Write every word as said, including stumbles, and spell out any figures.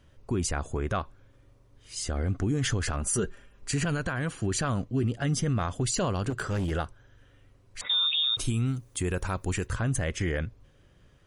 跪下回道：小人不愿受赏赐，只上那大人府上为您鞍牵马后效劳就可以了。听觉得他不是贪财之人，